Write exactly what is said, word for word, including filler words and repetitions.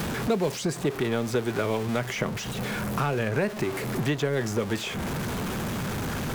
no bo wszystkie pieniądze wydawał na książki. Ale Retyk wiedział, jak zdobyć